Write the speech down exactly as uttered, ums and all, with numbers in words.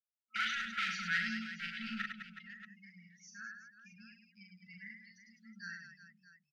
Entre